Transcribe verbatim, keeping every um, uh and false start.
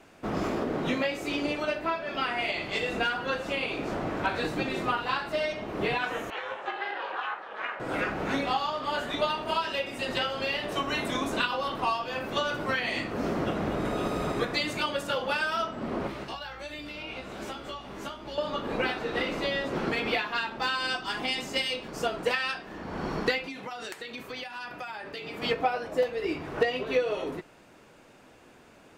You may see me with a cup in my hand. It is not for change. I just finished my latte, yet I refuse. We all must do our part, ladies and gentlemen, to reduce our carbon footprint. With things going so well, all I really need is some, some form of congratulations, maybe a high five, a handshake, some dap. Thank you, brothers. Thank you for your high five. Thank you for your positivity. Thank you.